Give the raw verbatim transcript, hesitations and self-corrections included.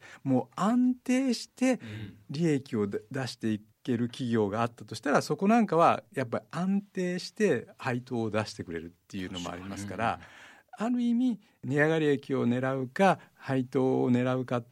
もう安定して利益を出していける企業があったとしたら、そこなんかはやっぱり安定して配当を出してくれるっていうのもありますから、ある意味値上がり益を狙うか配当を狙うかっ